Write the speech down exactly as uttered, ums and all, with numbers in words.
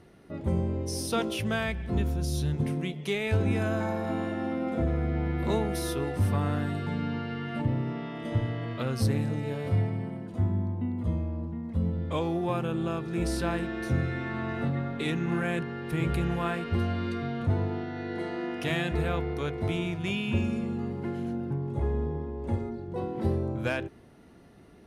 Such magnificent regalia, oh so fine, azalea. Oh, what a lovely sight, in red, pink and white. Can't help but believe that